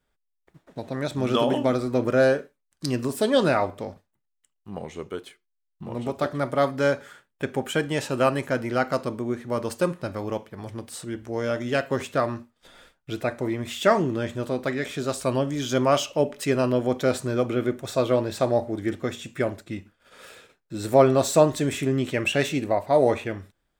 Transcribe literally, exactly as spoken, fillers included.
Natomiast może no. to być bardzo dobre, niedocenione auto. Może być. Może no bo być. Tak naprawdę te poprzednie sedany Cadillaca to były chyba dostępne w Europie. Można to sobie było jak, jakoś tam, że tak powiem, ściągnąć. No to tak jak się zastanowisz, że masz opcję na nowoczesny, dobrze wyposażony samochód wielkości piątki z wolnossącym silnikiem sześć i dwa V osiem.